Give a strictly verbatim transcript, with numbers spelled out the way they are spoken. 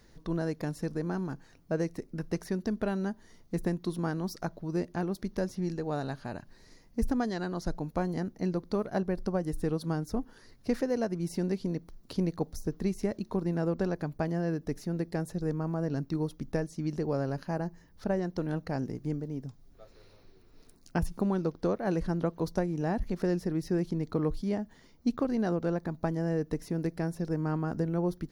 de cáncer de mama. La de- detección temprana está en tus manos. Acude al Hospital Civil de Guadalajara. Esta mañana nos acompañan el doctor Alberto Ballesteros Manso, jefe de la División de Gine- Ginecobstetricia y coordinador de la campaña de detección de cáncer de mama del antiguo Hospital Civil de Guadalajara, Fray Antonio Alcalde. Bienvenido. Gracias. Así como el doctor Alejandro Acosta Aguilar, jefe del Servicio de Ginecología y coordinador de la campaña de detección de cáncer de mama del nuevo Hospital